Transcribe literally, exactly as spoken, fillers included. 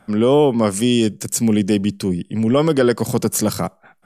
לא מביא את עצמו לידי ביטוי, אם הוא לא מגלה כוחות הצלחה.